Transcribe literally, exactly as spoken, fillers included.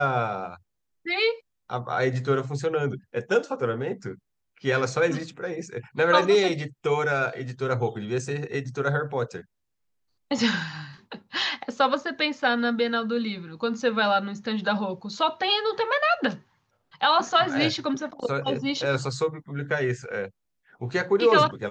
a, Sim, a, a editora funcionando. É tanto faturamento que ela só existe para isso. Na verdade, como nem é você. editora, editora Roku, devia ser editora Harry Potter. É só você pensar na Bienal do Livro. Quando você vai lá no stand da Rocco, só tem, não tem mais nada. Ela só É, existe, como você falou, só, só existe. é, eu só soube publicar isso. É. O que é O que que curioso, ela porque